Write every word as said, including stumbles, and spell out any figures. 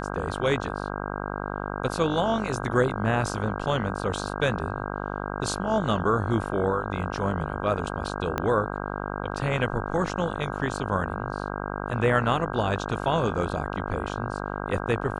next day's wages. But so long as the great mass of employments are suspended, the small number who, for the enjoyment of others, must still work, obtain a proportional increase of earnings, and they are not obliged to follow those occupations if they prefer